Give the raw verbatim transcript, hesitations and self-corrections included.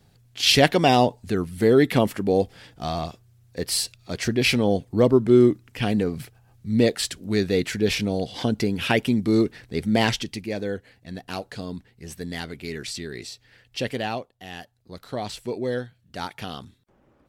check them out. They're very comfortable. Uh, it's a traditional rubber boot kind of mixed with a traditional hunting, hiking boot. They've mashed it together, and the outcome is the Navigator series. Check it out at lacrosse footwear dot com.